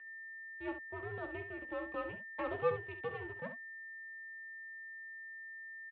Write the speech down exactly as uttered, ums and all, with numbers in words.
ఎప్పుడు నన్నే తిడతావు కానీ తనని తిట్టవెందుకు?